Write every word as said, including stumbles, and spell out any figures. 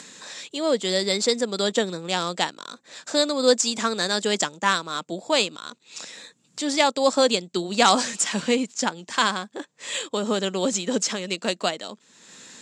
因为我觉得人生这么多正能量要干嘛？喝那么多鸡汤难道就会长大吗？不会嘛，就是要多喝点毒药才会长大。我我的逻辑都这样有点怪怪的哦。